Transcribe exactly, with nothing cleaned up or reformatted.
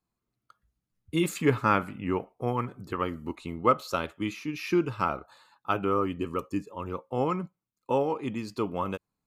If you have your own direct booking website, which you should have, either you developed it on your own or it is the one that